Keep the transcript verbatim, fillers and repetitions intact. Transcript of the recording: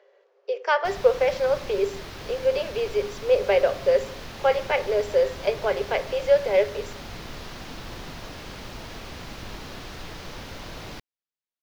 It covers professional fees, including visits made by doctors, qualified nurses, and qualified physiotherapists.